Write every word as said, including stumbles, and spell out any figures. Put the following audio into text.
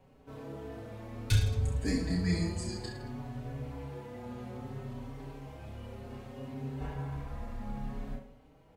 They demanded.